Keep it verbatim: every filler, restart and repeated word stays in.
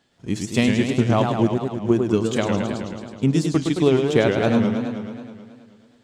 These changes could help with, with those challenges. In this particular chat, I don't know.